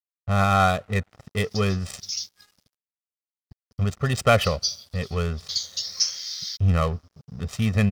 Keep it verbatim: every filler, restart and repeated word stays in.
Uh, it it was it was pretty special. It was, you know, the season